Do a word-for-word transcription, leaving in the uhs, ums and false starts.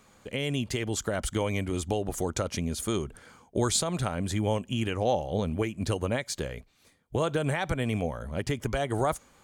any table scraps going into his bowl before touching his food. Or sometimes he won't eat at all and wait until the next day. Well, it doesn't happen anymore. I take the bag of rough